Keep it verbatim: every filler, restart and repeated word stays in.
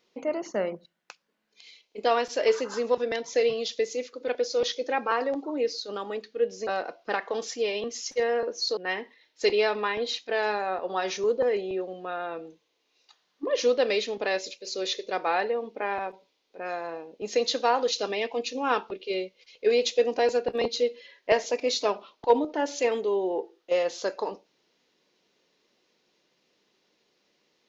Interessante. Então, essa- esse desenvolvimento seria em específico para pessoas que trabalham com isso, não muito para a consciência, so- né? Seria mais para uma ajuda e uma, uma ajuda mesmo para essas pessoas que trabalham, para para incentivá-los também a continuar, porque eu ia te perguntar exatamente essa questão. Como está sendo essa, con-